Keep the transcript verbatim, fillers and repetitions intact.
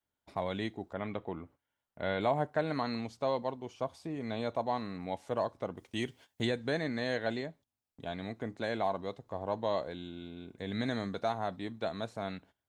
حواليك والكلام ده كله. آه، لو هتكلم عن المستوى برضو الشخصي، ان هي طبعا موفرة اكتر بكتير. هي تبان ان هي غالية، يعني ممكن تلاقي العربيات الكهرباء ال- المينيمم بتاعها بيبدأ مثلا